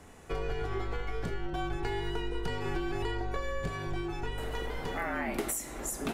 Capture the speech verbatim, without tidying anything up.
Alright, so we